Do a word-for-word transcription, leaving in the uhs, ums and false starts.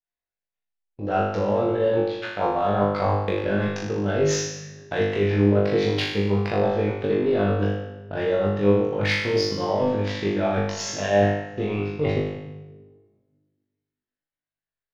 Dá dó, né, de falar, o carro pegar e tudo mais. Aí teve uma que a gente pegou que ela veio premiada. Aí ela deu, acho que uns nove filhotes. É, sim.